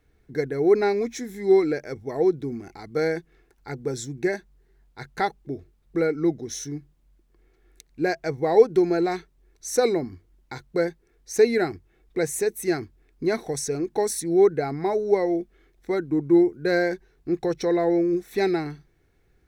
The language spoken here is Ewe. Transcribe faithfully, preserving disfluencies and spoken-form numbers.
geɖewo na ŋutsuviwo le eŋuawo dome abe agbezuge, akakpo kple logosu. Le eŋuawo dome la, Selom, Akpe, Seiram kple Setiam nye xɔse ŋkɔ siwo ɖea mawuawo ƒe ɖoɖo ɖe ŋkɔtsɔlawo ŋu fiana.